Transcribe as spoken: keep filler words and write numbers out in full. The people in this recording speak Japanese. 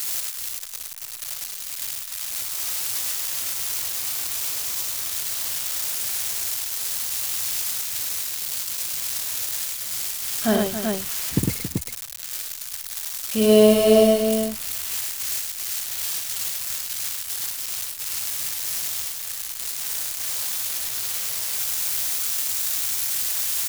はいはい。へえ。